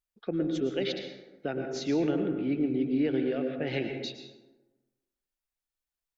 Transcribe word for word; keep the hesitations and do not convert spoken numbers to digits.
bekommen zu Recht Sanktionen gegen Nigeria verhängt.